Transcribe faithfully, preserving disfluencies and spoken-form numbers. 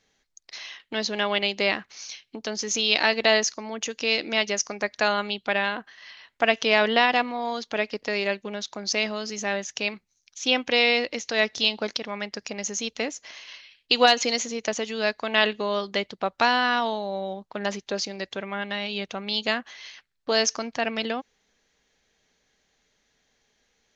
No es una buena idea. Entonces sí, agradezco mucho que me hayas contactado a mí para, para que habláramos, para que te diera algunos consejos y sabes que siempre estoy aquí en cualquier momento que necesites. Igual si necesitas ayuda con algo de tu papá o con la situación de tu hermana y de tu amiga, puedes contármelo.